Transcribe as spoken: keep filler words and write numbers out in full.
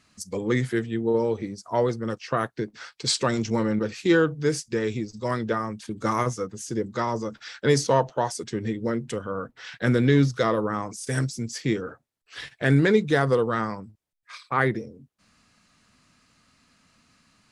belief, if you will. He's always been attracted to strange women. But here, this day, he's going down to Gaza, the city of Gaza, and he saw a prostitute and he went to her. And the news got around, Samson's here. And many gathered around, hiding.